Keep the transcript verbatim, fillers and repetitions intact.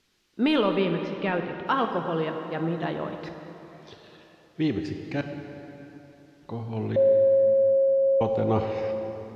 Milloin viimeksi käytit alkoholia ja mitä joit? Viimeksi käytin alkoholia vuotena